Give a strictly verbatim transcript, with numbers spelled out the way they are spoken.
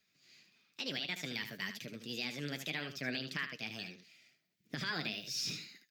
Anyway, that's enough about Curb Enthusiasm. Let's get on to our main topic at hand. The holidays.